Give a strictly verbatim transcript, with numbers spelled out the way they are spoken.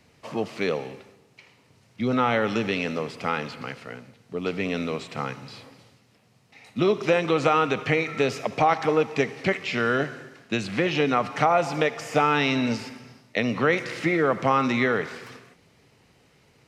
fulfilled. You and I are living in those times, my friend. We're living in those times. Luke then goes on to paint this apocalyptic picture, this vision of cosmic signs and great fear upon the earth.